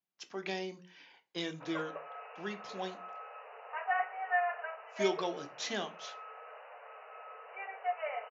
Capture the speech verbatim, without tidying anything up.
per game, and their three-point field goal attempts